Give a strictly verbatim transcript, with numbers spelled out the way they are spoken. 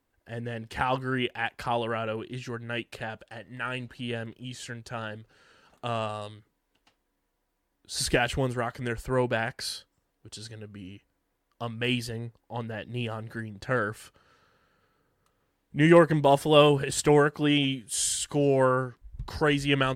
And then Calgary at Colorado is your nightcap at nine p.m. Eastern time. Um, Saskatchewan's rocking their throwbacks, which is going to be amazing on that neon green turf. New York and Buffalo historically score crazy amounts